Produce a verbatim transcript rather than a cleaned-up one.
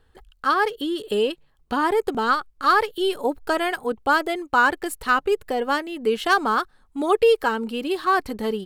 આરઈએ ભારતમાં આરઈ ઉપકરણ ઉત્પાદન પાર્ક સ્થાપિત કરવાની દિશામાં મોટી કામગીરી હાથ ધરી.